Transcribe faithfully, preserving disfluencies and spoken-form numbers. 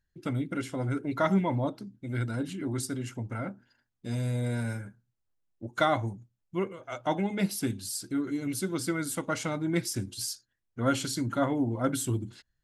também, para te falar, a verdade. Um carro e uma moto, na verdade, eu gostaria de comprar. É, o carro, pro- a- alguma Mercedes. Eu, eu não sei você, mas eu sou apaixonado em Mercedes. Eu acho assim um carro absurdo.